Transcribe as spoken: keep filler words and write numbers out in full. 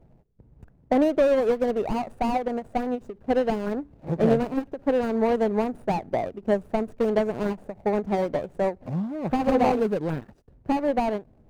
Any day that you're going to be outside in the sun, you should put it on. Okay. And you might have to put it on more than once that day because sunscreen doesn't last the whole entire day. So oh, how long does it last? Probably about an